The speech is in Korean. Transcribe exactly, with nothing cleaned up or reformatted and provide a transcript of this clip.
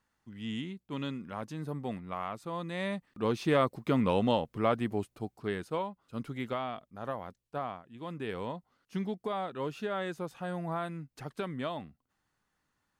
위 또는 라진 선봉 라선의 러시아 국경 너머 블라디보스토크에서 전투기가 날아왔다 이건데요. 중국과 러시아에서 사용한 작전명